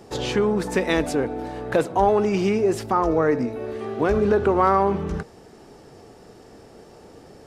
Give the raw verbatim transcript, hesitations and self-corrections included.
Choose to enter, because only he is found worthy. When we look around,